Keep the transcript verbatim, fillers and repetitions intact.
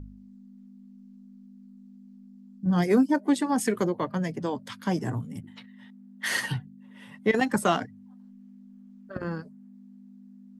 まあ、よんひゃくごじゅうまんするかどうかわかんないけど、高いだろうね。いや、なんかさうん。